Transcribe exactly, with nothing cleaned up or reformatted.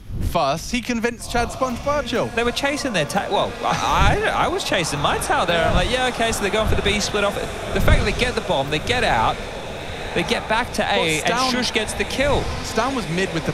fuss, he convinced Chad Sponge Barchill. They were chasing their tail. Well, I, I, I was chasing my tail there. I'm like, yeah, okay, so they're going for the B split off. The fact that they get the bomb, they get out, they get back to A, well, and Sjuush gets the kill. Stan was mid with the